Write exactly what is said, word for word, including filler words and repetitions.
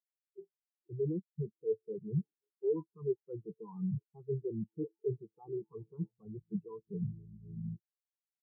In the next mid-course segment, all summers went on, having been pitched into signing contracts by Mister Johnson.